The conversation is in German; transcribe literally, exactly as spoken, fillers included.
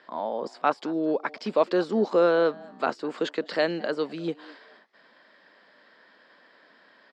aus? Warst du aktiv auf der Suche? Warst du frisch getrennt? Also wie